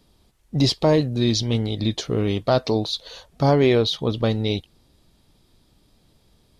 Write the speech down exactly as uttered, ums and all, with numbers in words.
Despite these many literary battles, Barrios was by nature